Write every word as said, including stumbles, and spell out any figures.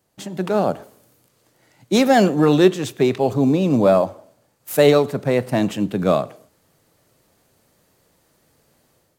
to God. Even religious people who mean well fail to pay attention to God.